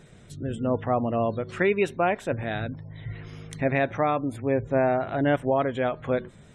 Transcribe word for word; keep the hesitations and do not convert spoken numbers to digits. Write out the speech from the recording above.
there's no problem at all. But previous bikes I've had have had problems with uh, enough wattage output